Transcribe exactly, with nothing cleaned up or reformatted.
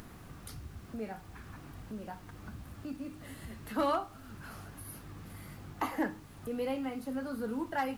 Mira, mira. तो ये मेरा इन्वेंशन है, तो ज़रूर ट्राई